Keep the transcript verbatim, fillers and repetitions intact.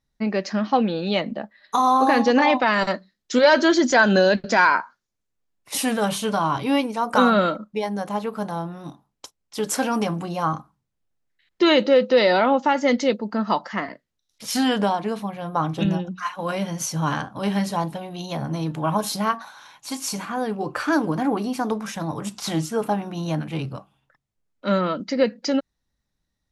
那个陈浩民演的，我感觉那一哦，版主要就是讲哪吒。是的，是的，因为你知道港嗯，编的，他就可能就侧重点不一样。对对对，然后发现这部更好看。是的，这个《封神榜》真的，嗯哎，我也很喜欢，我也很喜欢范冰冰演的那一部。然后其他，其实其他的我看过，但是我印象都不深了，我就只记得范冰冰演的这个。嗯，这个真的。